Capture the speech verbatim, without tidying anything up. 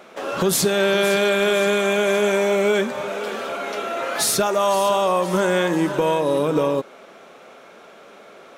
حسین سلام ای بالا.